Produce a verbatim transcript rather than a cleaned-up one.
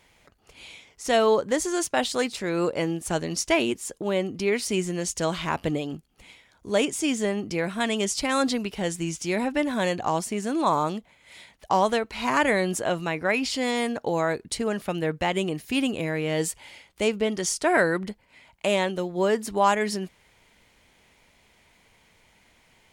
So this is especially true in southern states when deer season is still happening. Late season deer hunting is challenging because these deer have been hunted all season long. All their patterns of migration or to and from their bedding and feeding areas, they've been disturbed, and the woods, waters, and